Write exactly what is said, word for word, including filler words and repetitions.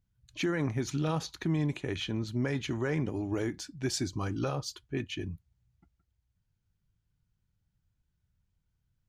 During his last communications, Major Raynal wrote, "This is my last pigeon."